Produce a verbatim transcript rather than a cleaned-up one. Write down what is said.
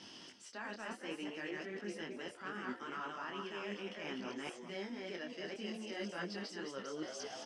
Start by saving thirty-three percent with Prime on all body care and candles. Then get a fifteen inch bunch of tulips.